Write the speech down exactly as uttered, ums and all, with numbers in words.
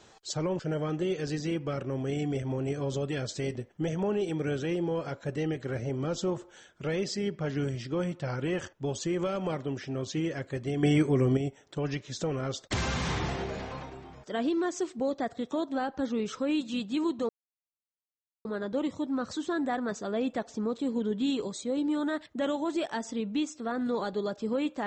سلام شنونده عزیزی، برنامه مهمانی آزادی هستید. مهمان امروزه ما اکادمیک رحیم مسعود، رئیس پژوهشگاه تاریخ، بوسی و مردم شناسی اکادمی علوم تاجیکستان است. رحیم مسعود با تحقیقات و پژوهش‌های جدی و دامنه‌دار خود مخصوصاً در مسئله تقسیمات حدودی آسیای میانه در آغاز عصر بیست و نوعدالتی‌های